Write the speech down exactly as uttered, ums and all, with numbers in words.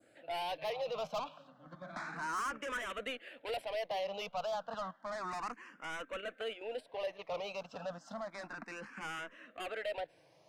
കഴിഞ്ഞ ദിവസം ആദ്യമായി അവധി ഉള്ള സമയത്തായിരുന്നു ഈ പദയാത്രകൾ ഉൾപ്പെടെയുള്ളവർ കൊല്ലത്ത് യൂനിസ് കോളേജിൽ ക്രമീകരിച്ചിരുന്ന വിശ്രമ കേന്ദ്രത്തിൽ അവരുടെ